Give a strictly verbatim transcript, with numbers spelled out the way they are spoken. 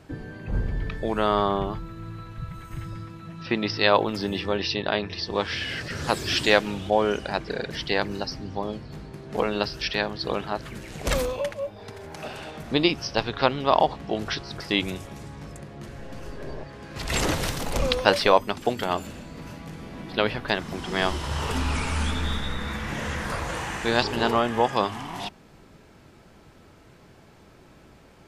Oder finde ich es eher unsinnig, weil ich den eigentlich sogar hatte sterben wollen, hatte sterben lassen wollen, wollen lassen sterben sollen hatten. Miliz, dafür können wir auch Bogenschützen kriegen. Falls ich überhaupt noch Punkte habe. Ich glaube, ich habe keine Punkte mehr. Wie wär's mit der neuen Woche?